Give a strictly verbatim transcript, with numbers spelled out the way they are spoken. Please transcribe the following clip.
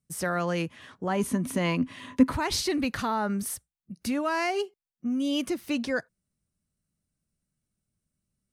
necessarily licensing. The question becomes, do I need to figure